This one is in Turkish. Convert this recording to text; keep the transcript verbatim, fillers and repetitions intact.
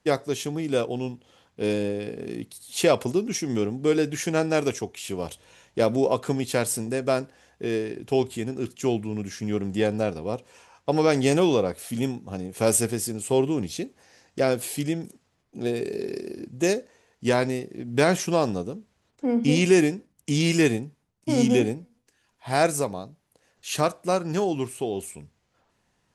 yaklaşımıyla onun e, şey yapıldığını düşünmüyorum. Böyle düşünenler de çok kişi var. Ya bu akım içerisinde ben e, Tolkien'in ırkçı olduğunu düşünüyorum diyenler de var. Ama ben genel olarak film hani felsefesini sorduğun için yani film e, de yani ben şunu anladım. Hı hı. İyilerin, iyilerin, Hı hı. iyilerin her zaman şartlar ne olursa olsun